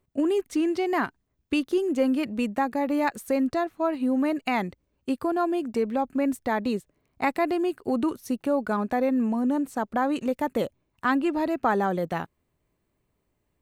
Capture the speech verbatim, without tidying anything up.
ᱩᱱᱤ ᱪᱤᱱ ᱨᱮᱱᱟᱜ ᱯᱤᱠᱤᱝ ᱡᱮᱜᱮᱫ ᱵᱤᱨᱫᱟᱹᱜᱟᱲ ᱨᱮᱭᱟᱜ centre for human and economic ᱰᱮᱵᱷᱮᱞᱯᱢᱮᱱᱴ studies academic ᱩᱫᱩᱜ ᱥᱤᱠᱟᱹᱣ ᱜᱟᱣᱛᱟ ᱨᱮᱱ ᱢᱟᱹᱱᱟᱱ ᱥᱟᱯᱲᱟᱣᱤᱡ ᱞᱮᱠᱟᱛᱮ ᱟᱸᱜᱤᱵᱷᱟᱨᱮ ᱯᱟᱞᱟᱣ ᱞᱮᱫᱟ ᱾